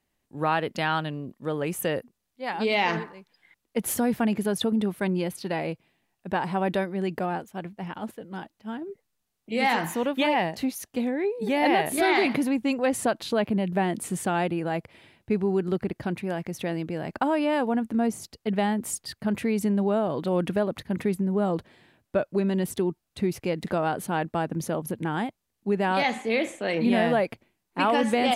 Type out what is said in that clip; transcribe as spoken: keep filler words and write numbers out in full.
write it down and release it. Yeah, yeah. Absolutely. It's so funny because I was talking to a friend yesterday about how I don't really go outside of the house at night time. Yeah. It's sort of yeah. like too scary. Yeah. And that's so yeah. good because we think we're such like an advanced society. Like people would look at a country like Australia and be like, oh yeah, one of the most advanced countries in the world or developed countries in the world. But women are still too scared to go outside by themselves at night without. Yeah, seriously. You yeah. know, like because, our advanced